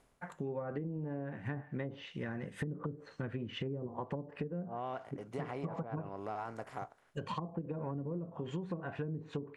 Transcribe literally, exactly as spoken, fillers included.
وبعدين ها ماشي، يعني فين القصه؟ مفيش، هي لقطات كده اه دي حقيقة اتحط فعلا، والله عندك حق. اتحط الجو. وانا بقول لك خصوصا افلام السبكي